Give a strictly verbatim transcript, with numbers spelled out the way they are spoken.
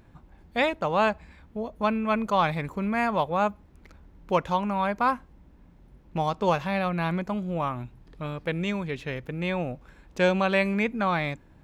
เอ๊ะแต่ว่าวันวันก่อนเห็นคุณแม่บอกว่าปวดท้องน้อยปะหมอตรวจให้แล้วนะไม่ต้องห่วงเออเป็นนิ่วเฉยๆเป็นนิ่วเจอมะเร็งนิดหน่อย